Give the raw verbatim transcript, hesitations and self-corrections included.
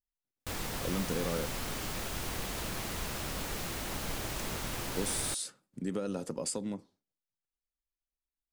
ولا انت ايه رأيك؟ بص، دي بقى اللي هتبقى صدمة.